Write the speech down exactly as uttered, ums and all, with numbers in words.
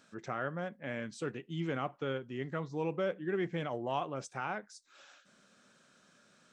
retirement and start to even up the, the incomes a little bit, you're going to be paying a lot less tax.